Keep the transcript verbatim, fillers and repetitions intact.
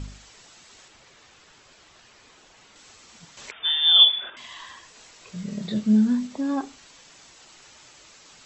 Kira giornata.